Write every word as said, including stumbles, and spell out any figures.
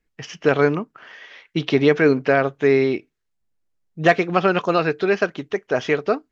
este terreno y quería preguntarte, ya que más o menos conoces, tú eres arquitecta, ¿cierto?